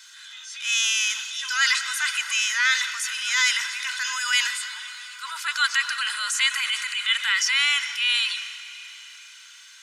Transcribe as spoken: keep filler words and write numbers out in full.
Eh, todas las cosas que te dan, las posibilidades, las becas están muy buenas. ¿Cómo fue el contacto con los docentes en este primer taller? ¿Qué